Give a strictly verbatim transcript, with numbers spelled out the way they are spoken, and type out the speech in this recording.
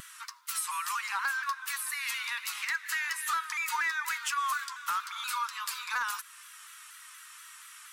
Solo hay algo que sigue vigente, es tu amigo el Huichol, amigo de amigas.